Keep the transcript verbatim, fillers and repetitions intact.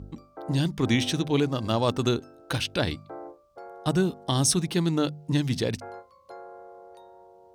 ഞാൻ പ്രതീക്ഷിച്ചതുപോലെ നന്നാവാത്തത് കഷ്ടായി. അത് ആസ്വദിക്കാമെന്ന് ഞാൻ വിചാരി